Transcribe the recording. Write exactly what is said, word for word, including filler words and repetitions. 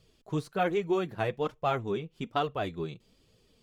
খোজকাঢ়ি গৈ ঘাইপথ পাৰ হৈ সিফাল পায়গৈ